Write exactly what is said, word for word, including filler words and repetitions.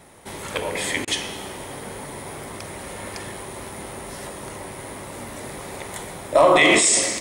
about future. Nowadays,